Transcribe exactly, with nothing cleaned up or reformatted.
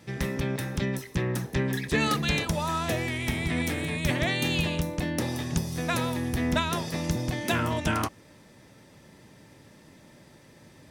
Tell me why. Hey, now, now, now, now.